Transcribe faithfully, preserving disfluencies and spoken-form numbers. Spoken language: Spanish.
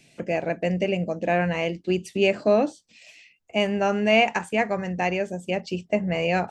porque de repente le encontraron a él tweets viejos en donde hacía comentarios, hacía chistes medio